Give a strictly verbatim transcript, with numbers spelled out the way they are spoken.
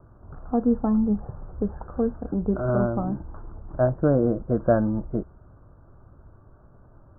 How do you find this this course that we did um, so far? Actually, it, it's an it,